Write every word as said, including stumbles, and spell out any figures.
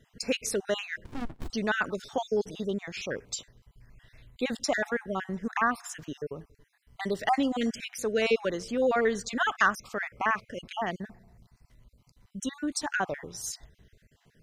takes away your food. Do not withhold even your shirt. Give to everyone who asks of you. And if anyone takes away what is yours, do not ask for it back again. Do to others